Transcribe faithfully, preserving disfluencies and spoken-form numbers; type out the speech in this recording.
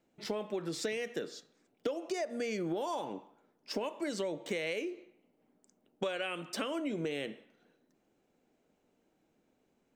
Trump or DeSantis. Don't get me wrong. Trump is okay. But I'm telling you, man,